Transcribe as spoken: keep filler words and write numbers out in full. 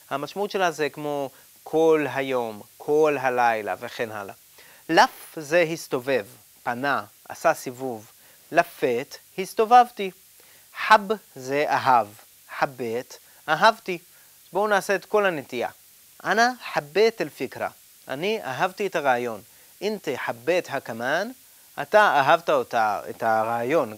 המשמעות שלה זה כמו כל היום, כל הלילה וכן הלאה. לף זה הסתובב, פנה, עשה סיבוב. לפת, הסתובבתי. חב זה אהב. חבט, אהבתי. בואו נעשה את כל הנטייה. אנא חבט אל-פיקרה. אני אהבתי את הרעיון. אינתי חבט הכמן, אתה אהבת אותה, את הרעיון.